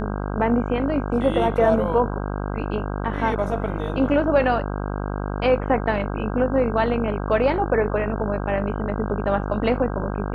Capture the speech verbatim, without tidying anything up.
van diciendo y sí, sí se te va quedando claro. un poco. Y, y, ajá. Sí, vas aprendiendo. Incluso, bueno, exactamente, incluso igual en el coreano, pero el coreano como para mí se me hace un poquito más complejo, es como que